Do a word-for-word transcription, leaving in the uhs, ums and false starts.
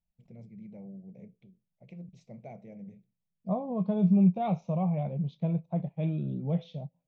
شفت ناس جديدة ولعبت، أكيد استمتعت يعني بيها. اه كانت ممتعة الصراحة، يعني مش كانت حاجة حلوة وحشة.